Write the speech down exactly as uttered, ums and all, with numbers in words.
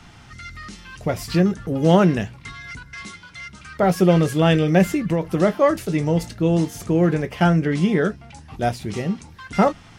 Question one. Barcelona's Lionel Messi broke the record for the most goals scored in a calendar year last weekend. How